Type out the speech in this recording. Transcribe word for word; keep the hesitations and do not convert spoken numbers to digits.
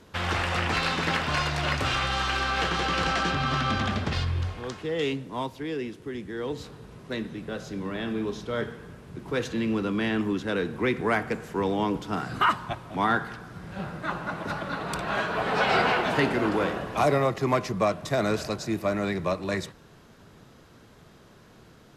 Okay, all three of these pretty girls claim to be Gussie Moran. We will start the questioning with a man who's had a great racket for a long time. Mark, take it away. I don't know too much about tennis. Let's see if I know anything about lace.